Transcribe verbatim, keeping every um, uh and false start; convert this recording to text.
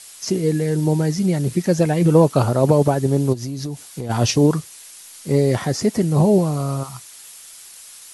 س- ال- المميزين يعني في كذا لعيب اللي هو كهربا وبعد منه زيزو، آه، عاشور. آه، حسيت ان هو